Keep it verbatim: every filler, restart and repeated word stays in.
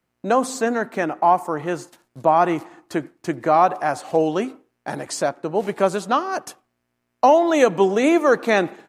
No sinner can offer his body to, to God as holy and acceptable because it's not. Only a believer can